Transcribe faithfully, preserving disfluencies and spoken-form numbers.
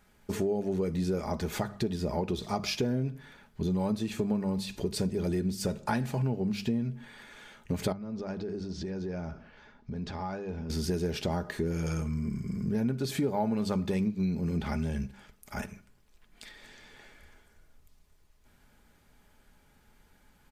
vor, wo wir diese Artefakte, diese Autos abstellen, wo sie neunzig, fünfundneunzig Prozent ihrer Lebenszeit einfach nur rumstehen. Und auf der anderen Seite ist es sehr, sehr mental, es ist sehr, sehr stark, ähm, ja, nimmt es viel Raum in unserem Denken und, und Handeln ein.